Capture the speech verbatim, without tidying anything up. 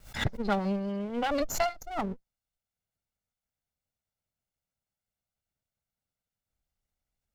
Não dá muito certo, não.